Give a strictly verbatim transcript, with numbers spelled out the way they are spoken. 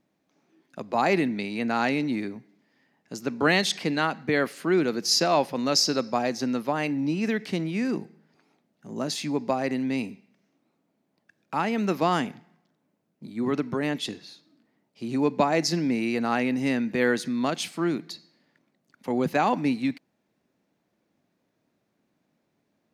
Abide in me, and I in you. As the branch cannot bear fruit of itself unless it abides in the vine, neither can you unless you abide in me. I am the vine, you are the branches. He who abides in me, and I in him, bears much fruit. For without me you